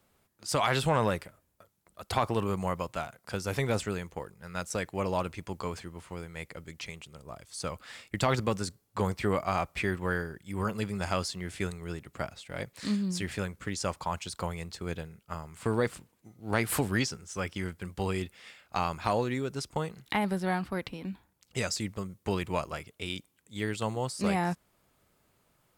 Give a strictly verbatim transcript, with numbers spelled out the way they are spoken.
so I just want to like talk a little bit more about that, because I think that's really important, and that's like what a lot of people go through before they make a big change in their life. So you talked about this going through a, a period where you weren't leaving the house and you're feeling really depressed, right? Mm-hmm. So you're feeling pretty self-conscious going into it, and um, for rightful, rightful reasons. Like you have been bullied. Um, how old are you at this point? I was around fourteen. Yeah, so you've been bullied what, like eight years almost? Like, yeah.